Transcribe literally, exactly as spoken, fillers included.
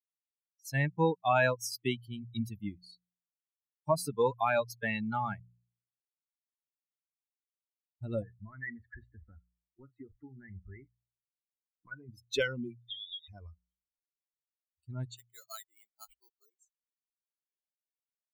Sample I E L T S speaking interviews. Possible I E L T S Band nine. Hello, my name is Christopher. What's your full name, please? My name is Jeremy Keller. Can I check your I D and passport, please?